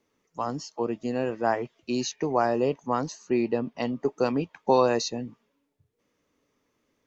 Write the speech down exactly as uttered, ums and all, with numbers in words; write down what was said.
One's original right is to violate one's freedom and to commit coercion.